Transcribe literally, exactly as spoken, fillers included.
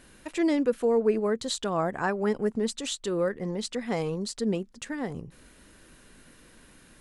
Afternoon before we were to start, I went with Mister Stewart and Mister Haynes to meet the train.